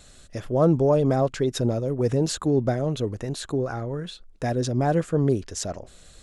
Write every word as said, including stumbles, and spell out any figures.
If one boy maltreats another within school bounds or within school hours, that is a matter for me to settle.